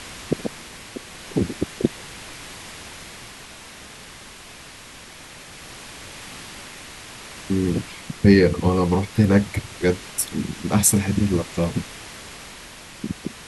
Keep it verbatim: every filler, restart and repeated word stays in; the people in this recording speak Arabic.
مم. هي وانا رحت هناك بجد من احسن الحتت اللي رحتها.